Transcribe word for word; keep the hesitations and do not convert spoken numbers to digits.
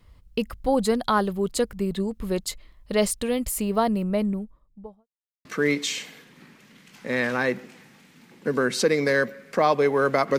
ਇੱਕ ਭੋਜਨ ਆਲਵੋਚਕ ਦੇ ਰੂਪ ਵਿੱਚ ਰੈਸਟੋਰੈਂਟ ਸੇਵਾ ਨੇ ਮੈਨੂੰ ਬਹੁਤ preach and I remember sitting there probably where about